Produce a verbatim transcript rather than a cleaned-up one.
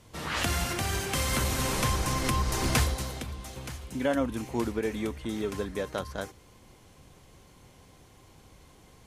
ګران اوریدونکو د ریډیو کې یو ځل بیا تاسو